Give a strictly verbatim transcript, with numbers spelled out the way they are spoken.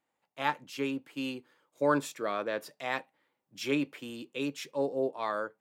at J P Hoornstra. That's at J P H O O R